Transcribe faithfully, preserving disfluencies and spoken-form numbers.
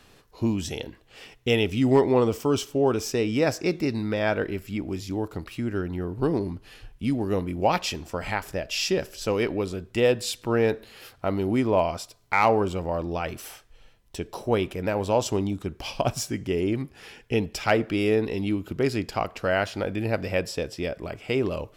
who's in. And if you weren't one of the first four to say yes, it didn't matter if it was your computer in your room, you were going to be watching for half that shift. So it was a dead sprint. I mean, we lost hours of our life to Quake. And that was also when you could pause the game and type in, and you could basically talk trash. And I didn't have the headsets yet like Halo.